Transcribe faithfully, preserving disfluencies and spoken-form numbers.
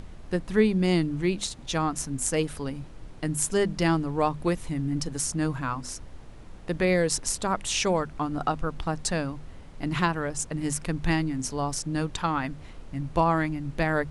The three men reached Johnson safely and slid down the rock with him into the snow house. The bears stopped short on the upper plateau, and Hatteras and his companions lost no time in barring and barricading